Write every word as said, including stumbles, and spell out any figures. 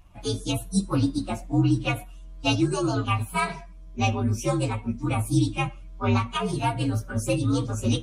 estrategias y políticas públicas que ayuden a encauzar la evolución de la cultura cívica con la calidad de los procedimientos electorales